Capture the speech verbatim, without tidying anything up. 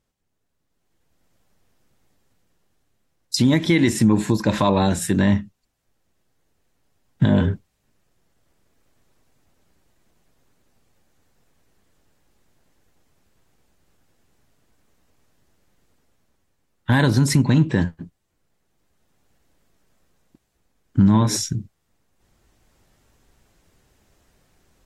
Tinha aquele Se Meu Fusca Falasse, né? Ah, Ah, era os anos cinquenta. Nossa.